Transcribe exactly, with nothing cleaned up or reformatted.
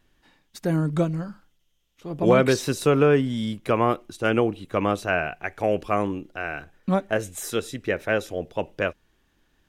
C'était un gunner. Ouais, ben c'est ça, là, il commence... c'est un autre qui commence à, à comprendre, à, ouais. à se dissocier puis à faire son propre père.